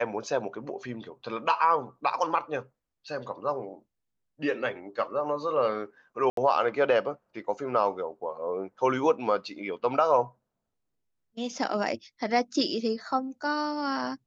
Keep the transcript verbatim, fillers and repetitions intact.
em muốn xem một cái bộ phim kiểu thật là đã đã con mắt nha, xem cảm giác điện ảnh, cảm giác nó rất là đồ họa này kia đẹp á, thì có phim nào kiểu của Hollywood mà chị kiểu tâm đắc không? Nghe sợ vậy. Thật ra chị thì không có